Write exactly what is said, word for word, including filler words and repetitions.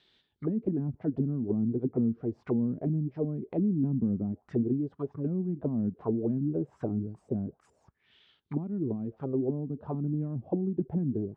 Make an after-dinner run to the grocery store and enjoy any number of activities with no regard for when the sun sets. Modern life and the world economy are wholly dependent